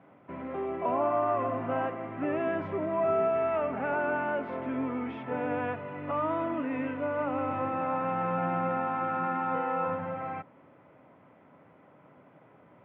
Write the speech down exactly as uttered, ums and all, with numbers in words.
All that this world has to share, only love.